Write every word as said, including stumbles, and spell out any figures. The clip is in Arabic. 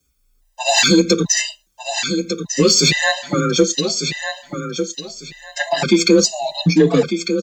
انت كنت انت كنت بص في انا شفت بص في انا شفت بص في خفيف كده خفيف كده